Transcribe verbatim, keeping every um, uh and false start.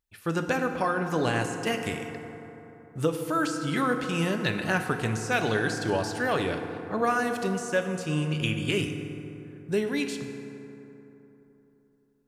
for the better part of the last decade. The first European and African settlers to Australia arrived in seventeen eighty-eight. They reached